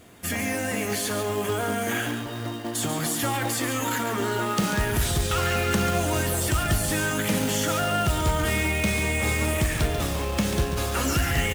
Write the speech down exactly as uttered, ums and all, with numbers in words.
Feeling's over, so I start to come alive. I don't know what starts to control.